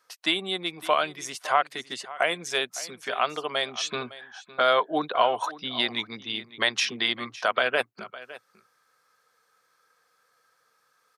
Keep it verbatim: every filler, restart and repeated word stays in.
denjenigen vor allem, die sich tagtäglich einsetzen für andere Menschen äh, und auch diejenigen, die Menschenleben dabei retten.